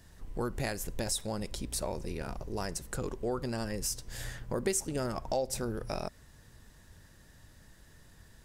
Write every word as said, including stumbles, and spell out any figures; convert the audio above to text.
WordPad is the best one. It keeps all the uh, lines of code organized. We're basically going to alter uh,